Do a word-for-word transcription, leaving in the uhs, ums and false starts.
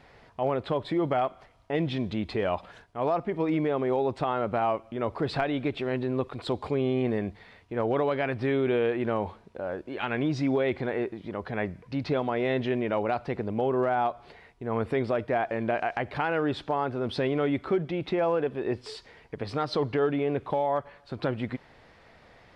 I want to talk to you about engine detail. Now, a lot of people email me all the time about, you know, Chris, how do you get your engine looking so clean? And, you know, what do I got to do to, you know, uh, on an easy way, can I, you know, can I detail my engine, you know, without taking the motor out, you know, and things like that. And I, I kind of respond to them saying, you know, you could detail it if it's, if it's not so dirty in the car. Sometimes you could